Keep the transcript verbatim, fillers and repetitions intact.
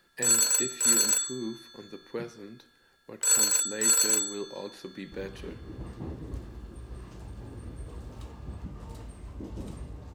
And if you improve on the present, what comes later will also be better.